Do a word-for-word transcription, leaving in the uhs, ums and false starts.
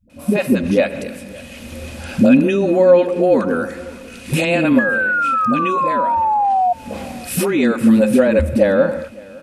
Fifth objective. A new world order can emerge. A new era. Freer from the threat of terror.